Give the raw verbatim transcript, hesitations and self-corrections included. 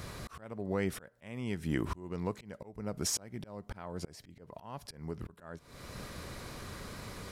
Incredible way for any of you who have been looking to open up the psychedelic powers I speak of often with regards